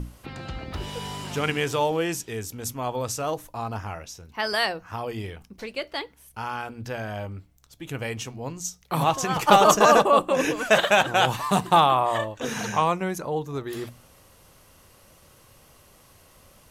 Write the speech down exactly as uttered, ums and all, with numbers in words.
Joining me as always is Miss Marvel herself, Anna Harrison. Hello. How are you? I'm pretty good, thanks. And um, speaking of ancient ones, oh. Martin Carter. Wow. Anna is older than me.